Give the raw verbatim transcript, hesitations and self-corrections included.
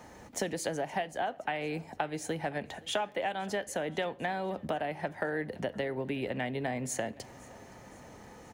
So just as a heads up, I obviously haven't shopped the add-ons yet, so I don't know, but I have heard that there will be a ninety-nine cent